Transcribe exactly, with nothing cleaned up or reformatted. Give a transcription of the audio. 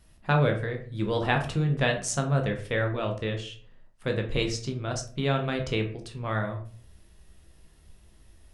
However, you will have to invent some other farewell dish, for the pasty must be on my table tomorrow.